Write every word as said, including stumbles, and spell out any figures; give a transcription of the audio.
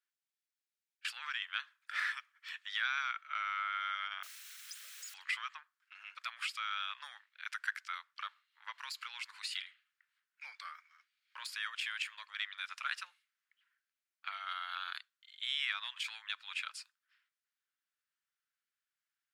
Шло время. Я лучше в этом, потому что, ну, это как-то вопрос приложенных усилий. Ну да, да. Просто я очень-очень много времени на это тратил, и оно начало у меня получаться.